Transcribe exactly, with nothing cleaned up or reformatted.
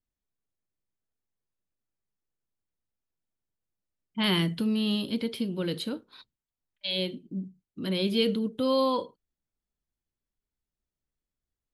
হ্যাঁ, তুমি এটা ঠিক বলেছো। এ, মানে এই যে দুটো